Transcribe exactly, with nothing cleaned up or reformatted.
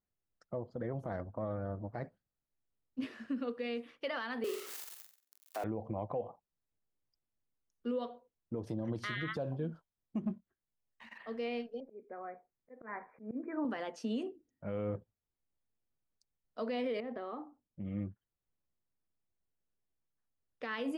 Không, cái đấy không phải một, con- một cách. Ok, thế đáp án là gì? Là luộc nó cậu ạ. Luộc. Luộc thì nó mới À, chín được chân chứ. ok, biết dịch rồi. Tức là chín chứ không phải là chín. Ờ. Ok, thế đến là tớ. Ừ. Cái gì